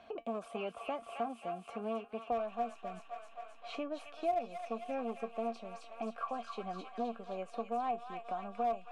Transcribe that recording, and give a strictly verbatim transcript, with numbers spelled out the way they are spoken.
Elsie had said something to me before her husband. She was curious to hear his adventures and questioned him eagerly as to why he had gone away.